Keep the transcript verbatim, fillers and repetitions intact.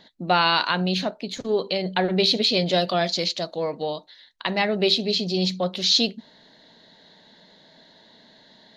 বা আমি সবকিছু এন- আরো বেশি বেশি এনজয় করার চেষ্টা করব। আমি আরো বেশি বেশি জিনিসপত্র শিখবো।